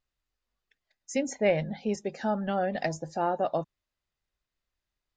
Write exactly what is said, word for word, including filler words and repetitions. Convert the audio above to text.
Since then, he has become known as the father of